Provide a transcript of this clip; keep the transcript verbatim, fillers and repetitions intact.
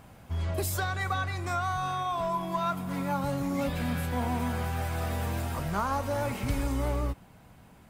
Does anybody know what we are looking for? Another hero.